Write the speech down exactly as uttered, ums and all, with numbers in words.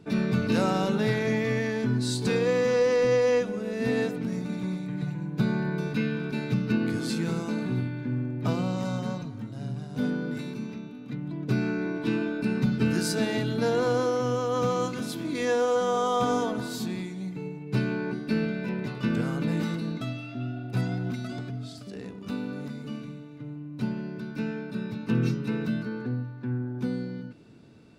Darling, stay with me, 'cause you're all I need. This ain't love, it's pure to see. Darling, stay with me.